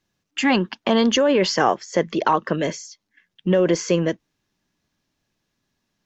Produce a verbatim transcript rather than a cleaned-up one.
"Drink and enjoy yourself," said the alchemist, noticing that